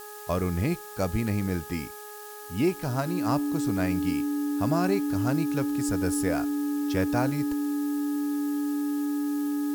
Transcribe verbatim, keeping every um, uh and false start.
और उन्हें कभी नहीं मिलती। ये कहानी आपको सुनाएंगी हमारे कहानी क्लब की सदस्य चैताली।